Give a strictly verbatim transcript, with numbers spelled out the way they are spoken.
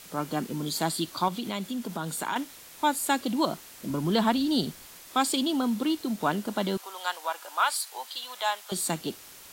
program imunisasi COVID sembilan belas kebangsaan fasa kedua yang bermula hari ini. Fasa ini memberi tumpuan kepada golongan warga emas, O K U dan pesakit.